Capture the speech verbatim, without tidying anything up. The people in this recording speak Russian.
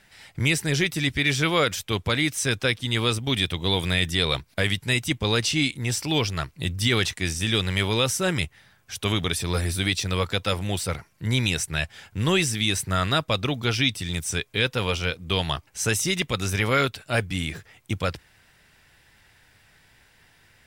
Местные жители переживают, что полиция так и не возбудит уголовное дело. А ведь найти палачей несложно. Девочка с зелеными волосами, что выбросила изувеченного кота в мусор, не местная, но известна она подруга жительницы этого же дома. Соседи подозревают обеих и под